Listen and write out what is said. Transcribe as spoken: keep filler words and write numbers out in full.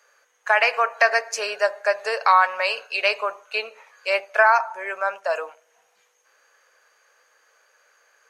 கடைகொட்டகச் செய்தக்கது ஆண்மை இடைகொட்கின் ஏற்றா விழுமம் தரும்.